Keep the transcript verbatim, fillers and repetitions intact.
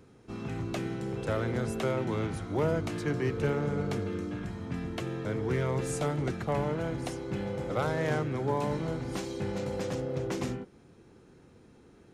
telling us there was work to be done, and we all sang the chorus of I Am the Walrus.